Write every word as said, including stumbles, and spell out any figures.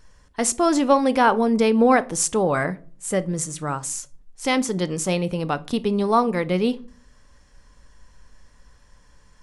"I suppose you've only got one day more at the store," said Missus Ross. "Samson didn't say anything about keeping you longer, did he?"